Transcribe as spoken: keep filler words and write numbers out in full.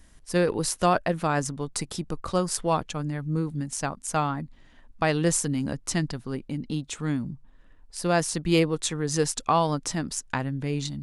so it was thought advisable to keep a close watch on their movements outside by listening attentively in each room, so as to be able to resist all attempts at invasion.